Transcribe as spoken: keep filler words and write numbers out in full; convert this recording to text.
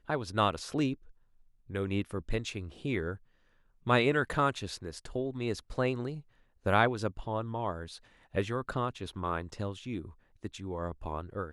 I was not asleep. No need for pinching here. My inner consciousness told me as plainly that I was upon Mars as your conscious mind tells you that you are upon Earth.